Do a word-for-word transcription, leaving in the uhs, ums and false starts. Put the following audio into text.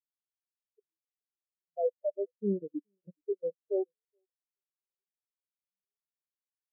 Like other communities,